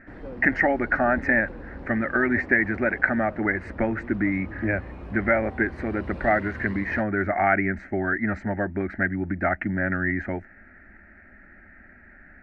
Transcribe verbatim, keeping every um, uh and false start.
control the content from the early stages, let it come out the way it's supposed to be. Yeah. Develop it so that the projects can be shown. There's an audience for it. You know, some of our books maybe will be documentaries. So